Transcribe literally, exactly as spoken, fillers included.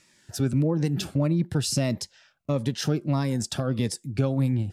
with more than twenty percent of Detroit Lions targets going